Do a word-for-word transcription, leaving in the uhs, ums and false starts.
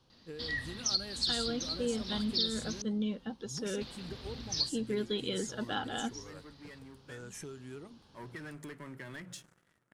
I like the Avenger of the new episode. He really is a badass. Okay, then click on connect.